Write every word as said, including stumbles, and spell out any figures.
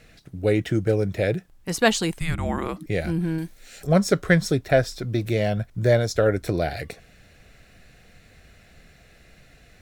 way too Bill and Ted. Especially Theodora. Yeah. Mm-hmm. Once the princely test began, then it started to lag.